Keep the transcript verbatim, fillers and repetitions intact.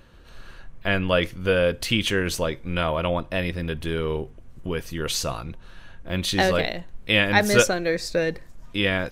And, like, the teacher's like, no, I don't want anything to do with your son. And she's okay. like... And I so, misunderstood. Yeah,